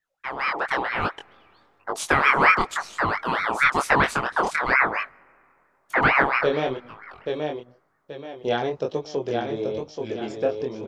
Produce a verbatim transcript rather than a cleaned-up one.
تماما تماما تماما. يعني انت تقصد يعني انت تقصد اللي بيستخدم